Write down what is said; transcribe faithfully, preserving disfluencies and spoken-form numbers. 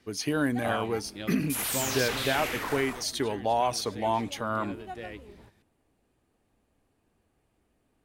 was hearing there um, was you know, that that equates to a loss of long-term